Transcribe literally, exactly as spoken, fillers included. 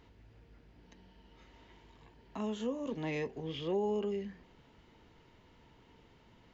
ажурные узоры